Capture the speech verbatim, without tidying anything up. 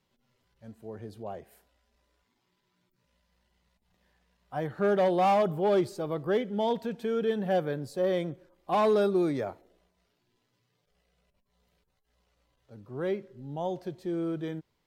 and for his wife. I heard a loud voice of a great multitude in heaven saying, Alleluia. The great multitude in